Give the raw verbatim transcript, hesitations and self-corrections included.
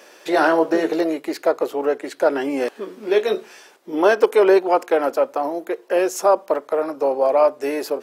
यहाँ वो देख लेंगे किसका कसूर है किसका नहीं है। लेकिन मैं तो केवल एक बात कहना चाहता हूँ कि ऐसा प्रकरण दोबारा देश और